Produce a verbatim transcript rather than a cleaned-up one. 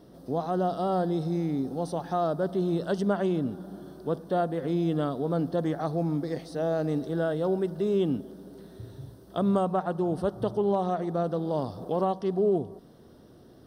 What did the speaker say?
وعلى آله وصحابته أجمعين والتابعين ومن تبعهم بإحسان إلى يوم الدين. أما بعد، فاتقوا الله عباد الله وراقبوه